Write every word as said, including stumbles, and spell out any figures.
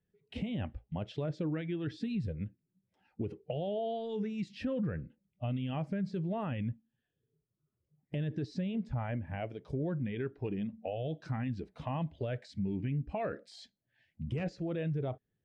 camp, much less a regular season, with all these children on the offensive line, and at the same time have the coordinator put in all kinds of complex moving parts. Guess what ended up